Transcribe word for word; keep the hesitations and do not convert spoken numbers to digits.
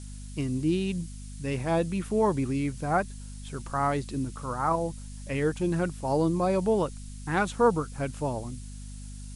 Indeed, they had before believed that, surprised in the corral, Ayrton had fallen by a bullet, as Herbert had fallen.